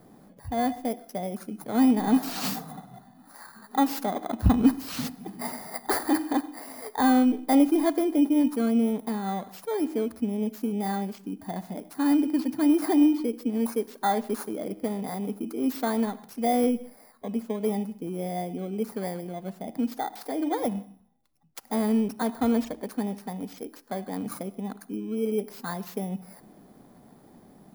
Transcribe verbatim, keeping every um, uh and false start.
perfect day to join us. I'll start, I promise. um, and if you have been thinking of joining our Storyfield community, now is the perfect time, because the twenty twenty-six memberships are officially open, and if you do sign up today or before the end of the year, your literary love affair can start straight away. And I promise that the twenty twenty-six program is shaping up to be really exciting.